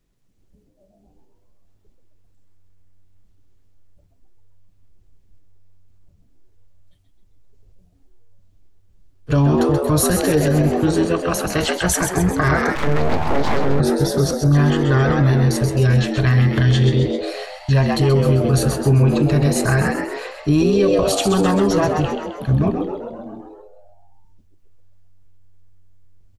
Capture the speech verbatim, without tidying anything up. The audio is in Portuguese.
Pronto, com certeza. Inclusive, eu posso até te passar contato com as pessoas que me ajudaram, né, nessas viagens para para Jeri, já que eu vi que você ficou muito interessada. E eu posso te mandar no zap, tá bom?